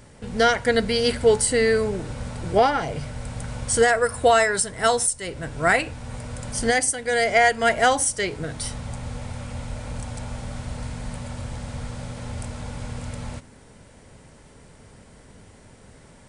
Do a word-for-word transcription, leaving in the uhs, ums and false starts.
not going to be equal to y. So that requires an else statement, right? So next I'm going to add my else statement.